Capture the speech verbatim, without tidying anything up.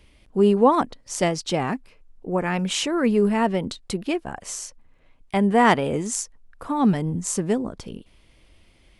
"We want," says Jack, "what I'm sure you haven't to give us, and that is common civility."